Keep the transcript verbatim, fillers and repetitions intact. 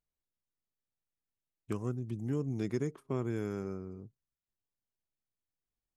Yani bilmiyorum, ne gerek var ya.